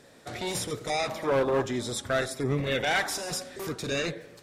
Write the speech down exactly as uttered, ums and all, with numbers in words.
Peace with God through our Lord Jesus Christ, through whom we have access for today.